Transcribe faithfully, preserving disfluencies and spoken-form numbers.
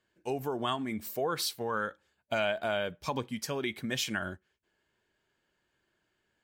overwhelming force for a, a public utility commissioner